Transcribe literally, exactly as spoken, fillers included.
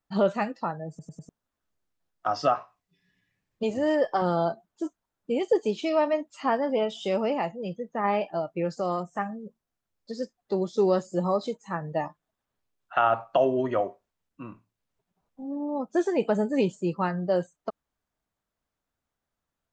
合唱团的。啊，是啊。你是呃，自你是自己去外面参那些学会，还是你是在呃，比如说上就是读书的时候去参的？啊，都有，嗯。哦，这是你本身自己喜欢的